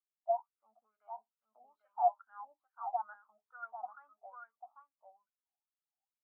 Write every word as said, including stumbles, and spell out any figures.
including including looking out for the stories behind them, behind these